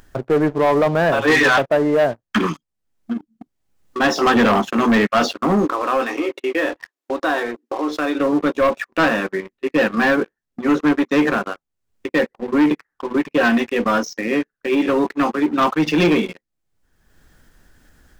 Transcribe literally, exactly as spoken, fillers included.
घर पे भी प्रॉब्लम है, पता ही है। मैं समझ रहा हूँ, सुनो मेरी बात सुनो, घबराओ नहीं, ठीक है। होता है, बहुत सारे लोगों का जॉब छूटा है अभी, ठीक है। मैं न्यूज में भी देख रहा था, ठीक है। कोविड कोविड के आने के बाद से कई लोगों की नौकरी नौकरी चली गई है,